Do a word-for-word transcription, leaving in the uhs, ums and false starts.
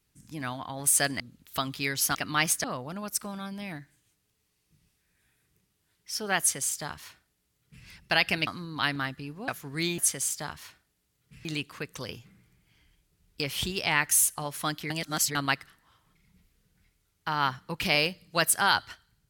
you know, all of a sudden funky or something. My stuff. Oh, I wonder what's going on there. So that's his stuff. But I can make, I might be, reads his stuff really quickly. If he acts all funky, I'm like, ah, uh, okay, what's up?